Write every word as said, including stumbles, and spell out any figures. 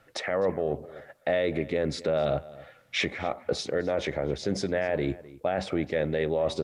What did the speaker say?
terrible egg against uh, Chicago, or not Chicago, Cincinnati last weekend. They lost